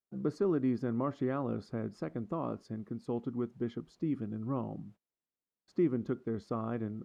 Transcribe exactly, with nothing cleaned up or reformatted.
Basilides and Martialis had second thoughts and consulted with Bishop Stephen in Rome. Stephen took their side and